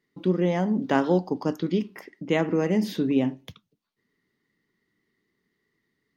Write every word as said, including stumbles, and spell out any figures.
muturrean dago kokaturik Deabruaren zubia.